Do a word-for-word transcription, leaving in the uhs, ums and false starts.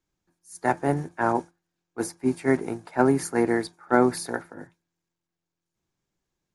"Steppin' Out" was featured in Kelly Slater's "Pro Surfer".